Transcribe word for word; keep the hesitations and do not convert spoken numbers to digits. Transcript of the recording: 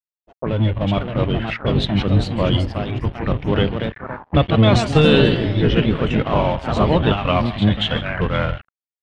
szkolenie w ramach Krajowej Szkoły Sądownictwa i Prokuratury. Natomiast jeżeli chodzi o zawody prawnicze, które